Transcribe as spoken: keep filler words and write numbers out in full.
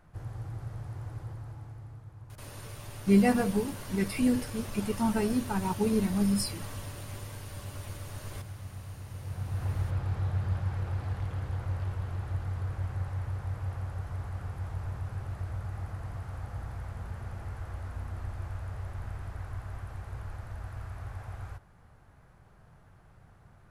Les lavabos, la tuyauterie étaient envahis par la rouille et la moisissure.